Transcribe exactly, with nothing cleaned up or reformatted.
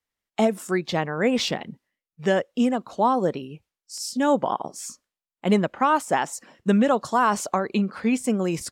every generation, the inequality snowballs. And in the process, the middle class are increasingly